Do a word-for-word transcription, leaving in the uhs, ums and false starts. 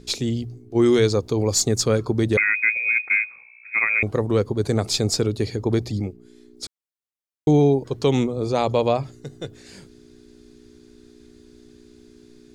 šlí, bojuje za to vlastně, co jakoby dělá. Opravdu jakoby ty nadšence do těch jakoby týmů. Potom zábava.